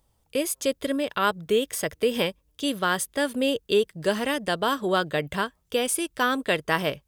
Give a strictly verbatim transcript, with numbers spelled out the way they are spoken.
इस चित्र में आप देख सकते हैं कि वास्तव में एक गहरा दबा हुआ गड्ढा कैसे काम करता है।